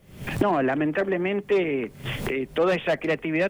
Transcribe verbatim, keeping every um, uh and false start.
No, lamentablemente eh, toda esa creatividad